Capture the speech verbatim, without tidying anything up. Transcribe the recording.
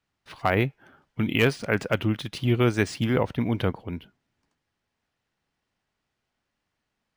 frei und erst als adulte Tiere sessil auf dem Untergrund.